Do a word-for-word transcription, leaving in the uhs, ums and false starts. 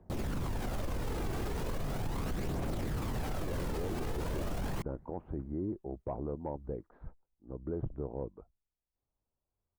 D'un conseiller au Parlement d'Aix, noblesse de robe.